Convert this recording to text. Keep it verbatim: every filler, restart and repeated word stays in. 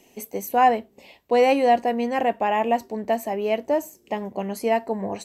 esté suave. Puede ayudar también a reparar las puntas abiertas, tan conocida como